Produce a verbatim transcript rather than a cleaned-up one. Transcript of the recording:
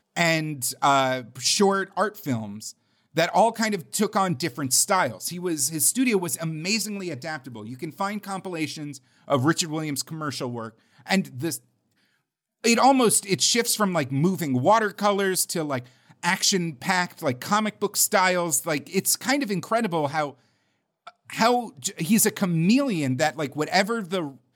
and uh, short art films that all kind of took on different styles. He was his studio was amazingly adaptable. You can find compilations of Richard Williams' commercial work, and this it almost it shifts from like moving watercolors to like action-packed like comic book styles. Like it's kind of incredible how how he's a chameleon that like whatever the